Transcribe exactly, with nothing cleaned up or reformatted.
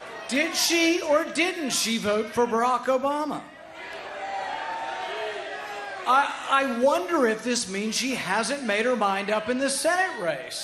Did she or didn't she vote for Barack Obama? I, I wonder if this means she hasn't made her mind up in the Senate race.